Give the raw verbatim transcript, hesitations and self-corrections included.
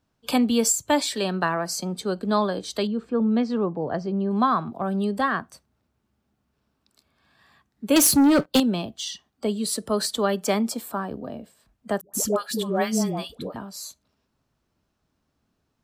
It can be especially embarrassing to acknowledge that you feel miserable as a new mom or a new dad. This new image that you're supposed to identify with, that's supposed to resonate with us,